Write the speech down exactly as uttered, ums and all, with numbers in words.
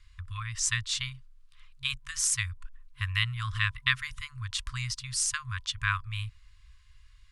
boy, said she, eat this soup, and then you'll have everything which pleased you so much about me.